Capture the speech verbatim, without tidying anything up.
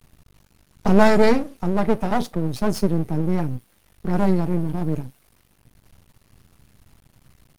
Hala ere, aldaketa asko izan ziren taldean, garai haren arabera.